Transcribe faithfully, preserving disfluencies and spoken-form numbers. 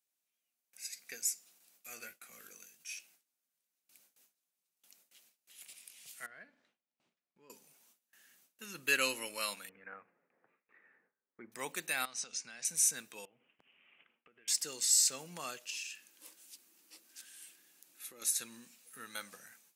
This other cartilage. Alright? Whoa. This is a bit overwhelming, you know. We broke it down so it's nice and simple, but there's still so much for us to remember.